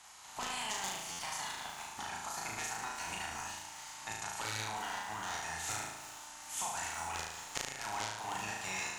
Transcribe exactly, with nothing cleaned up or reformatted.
Fue eficaz en la cosa que empieza mal termina mal. Esta fue una, una retención súper irregular, tan irregular como es la que